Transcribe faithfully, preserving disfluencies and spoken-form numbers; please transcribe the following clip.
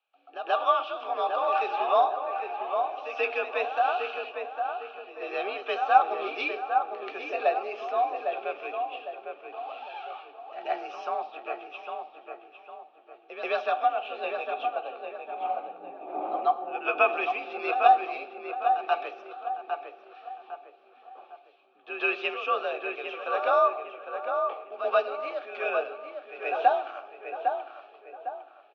La première chose qu'on entend assez souvent, c'est que Pessah, les amis, Pessah, on nous dit que c'est la naissance du peuple juif. La naissance du peuple juif. Eh bien, c'est la première chose avec laquelle je suis pas d'accord. Non, le peuple juif n'est pas né à Pessah. Deuxième chose avec laquelle je suis pas d'accord, on va nous dire que Pessah,